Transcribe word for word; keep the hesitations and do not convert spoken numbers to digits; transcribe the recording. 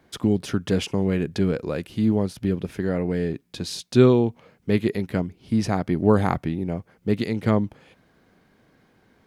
school traditional way to do it. Like, he wants to be able to figure out a way to still make it income. He's happy. We're happy, you know, make it income.